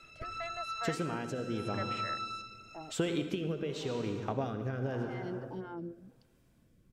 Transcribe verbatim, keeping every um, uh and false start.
就是埋在这个地方，所以一定会被修理，好不好？你看在。